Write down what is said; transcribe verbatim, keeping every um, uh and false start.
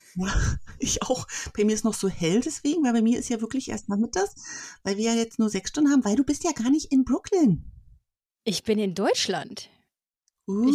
Ja, ich auch. Bei mir ist noch so hell deswegen, weil bei mir ist ja wirklich erst nachmittags, weil wir ja jetzt nur sechs Stunden haben, weil du bist ja gar nicht in Brooklyn. Ich bin in Deutschland. Uh.